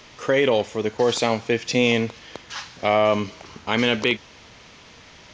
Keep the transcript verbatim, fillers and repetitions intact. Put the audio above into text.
cradle for the Core Sound fifteen. Um, I'm in a big